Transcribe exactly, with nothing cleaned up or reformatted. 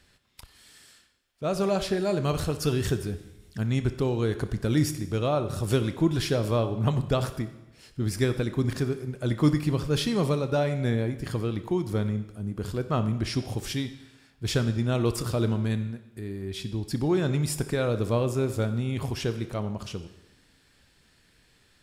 ואז עולה השאלה, למה בכלל צריך את זה? אני בתור קפיטליסט, ליברל, חבר ליכוד לשעבר, אומנם הודחתי במסגרת הליכודניקים החדשים, אבל עדיין הייתי חבר ליכוד, ואני בהחלט מאמין בשוק חופשי, ושהמדינה לא צריכה לממן שידור ציבורי. אני מסתכל על הדבר הזה, ואני חושב לי כמה מחשבות.